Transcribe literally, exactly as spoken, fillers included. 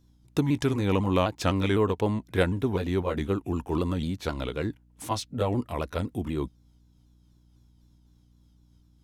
പത്ത് മീറ്റർ നീളമുള്ള ചങ്ങലയോടൊപ്പം രണ്ട് വലിയ വടികൾ ഉൾക്കൊള്ളുന്ന ഈ ചങ്ങലകൾ ഫസ്റ്റ് ഡൗൺ അളക്കാൻ ഉപയോഗിക്കുന്നു.